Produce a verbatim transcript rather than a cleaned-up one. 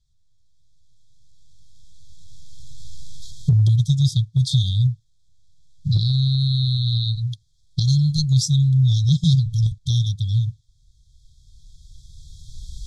डरते तो सब कुछ ही है। गुस्सा